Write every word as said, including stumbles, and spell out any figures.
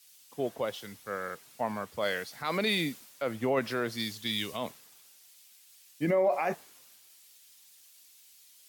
cool question for former players. How many of your jerseys do you own? You know, I